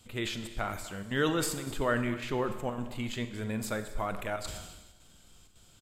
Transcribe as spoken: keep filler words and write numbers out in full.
Communications Pastor, and you're listening to our new short-form teachings and insights podcast.